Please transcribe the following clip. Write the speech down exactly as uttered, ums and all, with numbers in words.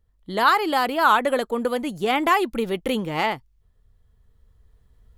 Lorry லாரியா ஆடுகள கொண்டு வந்து ஏன்டா இப்படி வெட்றீங்க?